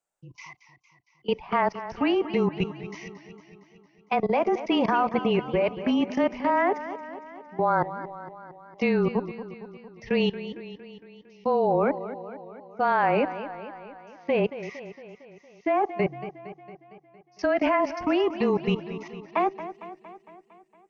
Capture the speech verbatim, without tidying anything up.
It has three blue beads. And let us see how many red beads it has. One, two, three, four, five, six, seven. So it has three blue beads. And